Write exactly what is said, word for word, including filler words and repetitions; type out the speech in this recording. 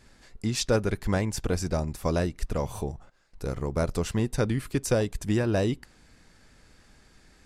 ist der Gemeindepräsident von Leik dran gekommen. Der Roberto Schmidt hat aufgezeigt, wie Leik